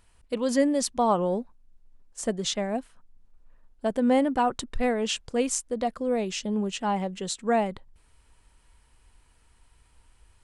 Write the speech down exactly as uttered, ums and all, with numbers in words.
"It was in this bottle," said the sheriff, "that the men about to perish placed the declaration which I have just read."